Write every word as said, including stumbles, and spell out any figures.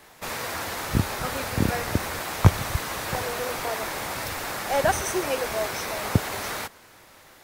Okay, people. Dan willen we verder. Uh, dat is een hele boom.